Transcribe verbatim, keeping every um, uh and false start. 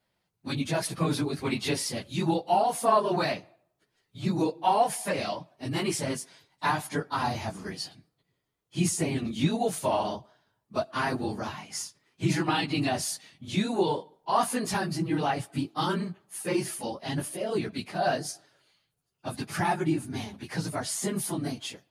when you juxtapose it with what he just said, you will all fall away. You will all fail. And then he says, after I have risen. He's saying, you will fall, but I will rise. He's reminding us, you will oftentimes in your life be unfaithful and a failure because of depravity of man, because of our sinful nature.